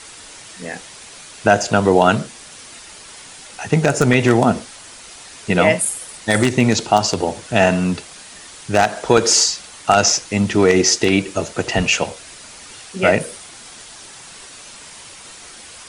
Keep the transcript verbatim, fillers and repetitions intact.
Yeah. That's number one. I think that's a major one. You know, yes. Everything is possible. And that puts us into a state of potential, yes. right?